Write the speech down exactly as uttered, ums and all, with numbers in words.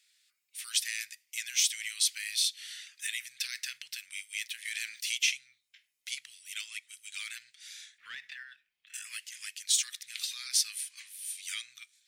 firsthand in their studio space. And even Ty Templeton, we, we interviewed him teaching people, you know, like we, we got him right there, like like instructing a class of, of young